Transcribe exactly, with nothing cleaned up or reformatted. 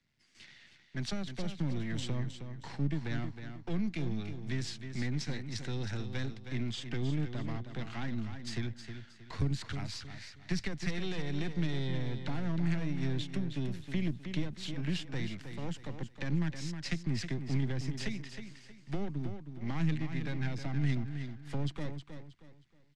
Men så er spørgsmålet jo så, kunne det være undgået, hvis Mensa i stedet havde valgt en støvle, der var beregnet til kunstgræs? Det skal jeg tale lidt med dig om her i studiet. Philip Geertz Lysdal, forsker på Danmarks Tekniske Universitet, hvor du meget heldigt i den her sammenhæng forsker